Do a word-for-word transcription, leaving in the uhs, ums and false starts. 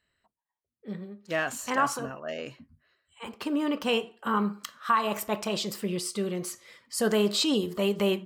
Mm-hmm. Yes, and definitely. Also, and communicate um, high expectations for your students so they achieve. They they